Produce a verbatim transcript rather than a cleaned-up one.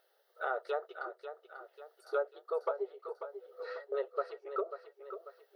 Atlántico, Atlántico, Atlántico, Pacífico, Pacífico, en el Pacífico, Pacífico.